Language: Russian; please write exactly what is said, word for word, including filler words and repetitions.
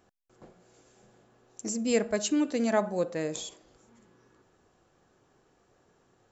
сбер почему ты не работаешь